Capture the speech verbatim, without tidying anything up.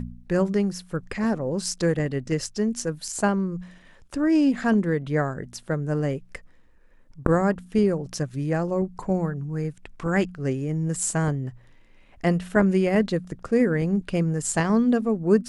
Buildings for cattle stood at a distance of some three hundred yards from the lake. Broad fields of yellow corn waved brightly in the sun, and from the edge of the clearing came the sound of a wood